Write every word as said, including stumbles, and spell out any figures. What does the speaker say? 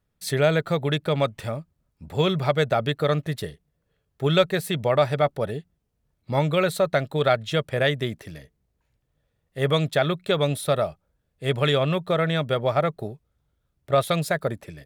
ଶିଳାଲେଖଗୁଡ଼ିକ ମଧ୍ୟ ଭୁଲ୍ ଭାବେ ଦାବି କରନ୍ତି ଯେ ପୁଲକେଶୀ ବଡ଼ ହେବା ପରେ ମଙ୍ଗଳେଶ ତାଙ୍କୁ ରାଜ୍ୟ ଫେରାଇ ଦେଇଥିଲେ, ଏବଂ ଚାଲୁକ୍ୟ ବଂଶର ଏଭଳି ଅନୁକରଣୀୟ ବ୍ୟବହାରକୁ ପ୍ରଶଂସା କରିଥିଲେ ।